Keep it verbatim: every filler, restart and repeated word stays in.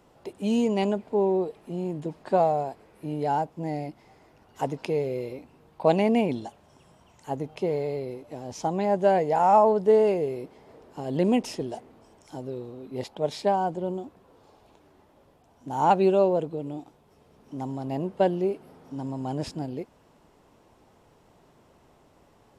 ಈ ನೆನಪು, ಈ ದುಃಖ, ಈ ಯಾತನೆ ಅದಕ್ಕೆ ಕೊನೆಯೇ ಇಲ್ಲ. ಅದಕ್ಕೆ ಸಮಯದ ಯಾವುದೇ ಲಿಮಿಟ್ಸ್ ಇಲ್ಲ. ಅದು ಎಷ್ಟು ವರ್ಷ ಆದ್ರೂ ನಾವಿರೋವರೆಗೂ ನಮ್ಮ ನೆನಪಲ್ಲಿ, ನಮ್ಮ ಮನಸ್ಸಿನಲ್ಲಿ